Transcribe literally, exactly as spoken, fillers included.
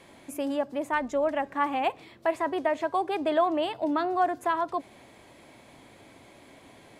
से ही अपने साथ जोड़ रखा है, पर सभी दर्शकों के दिलों में उमंग और उत्साह को